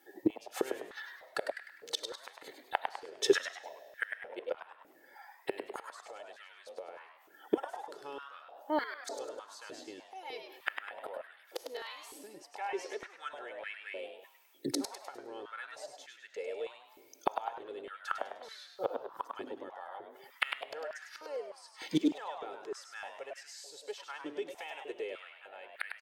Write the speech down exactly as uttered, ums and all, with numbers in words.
needs a friend. Today, and of course, trying to do this by wonderful combo. Son of Obsession and Matt Gordon. Nice. Thanks, guys. I've been wondering lately, and tell me if I'm wrong, but I listen to The Daily a lot, you know, the New York Times, uh, with Michael Barbaro. And there are times, you know about this, Matt, but it's a suspicion. I'm a big fan of The Daily, and I, I